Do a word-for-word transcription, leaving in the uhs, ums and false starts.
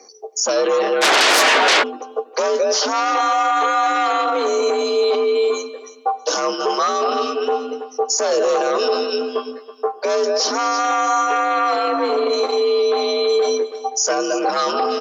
शरणं गच्छामि धम्मं शरणं गच्छामि संघं